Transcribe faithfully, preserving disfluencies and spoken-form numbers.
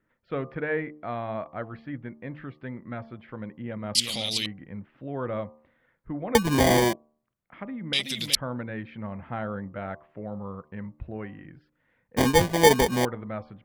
So today uh, I received an interesting message from an E M S colleague in Florida who wanted to know, how do you make the determination on hiring back former employees? And there's a little bit more to the message